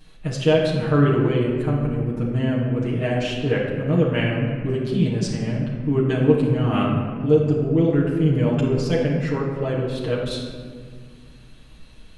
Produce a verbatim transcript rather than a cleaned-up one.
As Jackson hurried away in company with the man with the ash stick, another man, with a key in his hand, who had been looking on, led the bewildered female to a second short flight of steps.